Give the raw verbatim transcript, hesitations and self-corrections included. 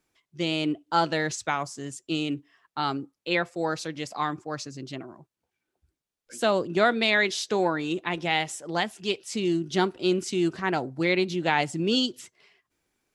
than other spouses in um, Air Force or just armed forces in general. So your marriage story, I guess, let's get to jump into kind of where did you guys meet?